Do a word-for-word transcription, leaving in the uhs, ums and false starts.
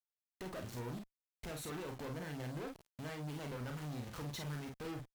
Tiếp cận vốn. Theo số liệu của Ngân hàng Nhà nước, ngay những ngày đầu năm hai nghìn không trăm hai mươi tư,